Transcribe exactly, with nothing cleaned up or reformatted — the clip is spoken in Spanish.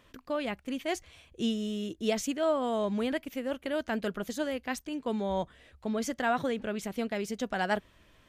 y actrices y, y ha sido muy enriquecedor, creo, tanto el proceso de casting como, como ese trabajo de improvisación que habéis hecho para dar